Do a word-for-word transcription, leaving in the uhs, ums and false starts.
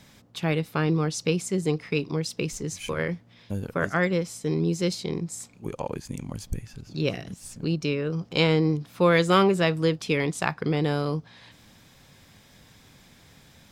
try to find more spaces and create more spaces for for artists and musicians. We always need more spaces. Yes, we do. And for as long as I've lived here in Sacramento,